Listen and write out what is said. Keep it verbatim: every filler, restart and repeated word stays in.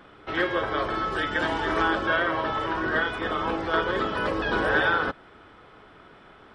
Here was a ticket on you right there. Hold on, get a hold of it. Yeah.